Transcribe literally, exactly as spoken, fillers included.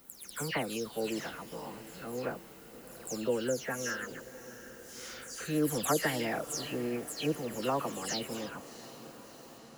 ตั้งแต่มีโควิดอะครับหมอแล้วแบบผมโดนเลิกจ้างงานอะคือผมเข้าใจแล้วจริงๆนี่ผมผมเล่ากับหมอได้ใช่ไหมครับ